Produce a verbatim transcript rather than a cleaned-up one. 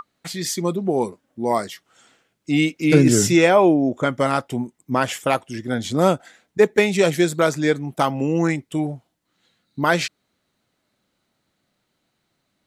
de cima do bolo, lógico. E, e se é o campeonato mais fraco dos Grand Slam, depende, às vezes o brasileiro não tá muito, mas